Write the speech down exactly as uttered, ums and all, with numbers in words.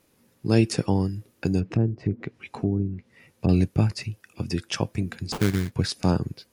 Later on, an authentic recording by Lipatti of the chopping concerto was found.